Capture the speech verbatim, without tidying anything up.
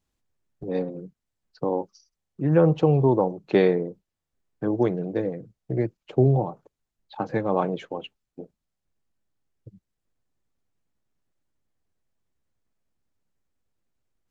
네. 그래서 일 년 정도 넘게 배우고 있는데 되게 좋은 것 같아요. 자세가 많이 좋아졌고.